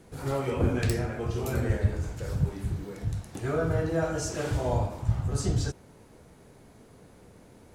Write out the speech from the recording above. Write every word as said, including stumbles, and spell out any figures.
Okrajové média nebo druhé média, které obojí funguje. Druhé média S R O, prosím před